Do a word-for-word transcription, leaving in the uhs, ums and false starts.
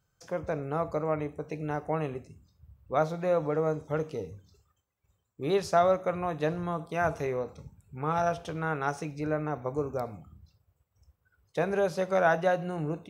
કરતા ન કરવાની પ્રતિજ્ઞા કોણે લીધી? વાસુદેવ બળવંત ફડકે. વીર સાવરકરનો જન્મ ક્યાં થયો હતો? મહારાષ્ટ્રના નાસિક જિલ્લાના ભગુર ગામમાં. ચંદ્રશેખર આઝાદનું મૃત્યુ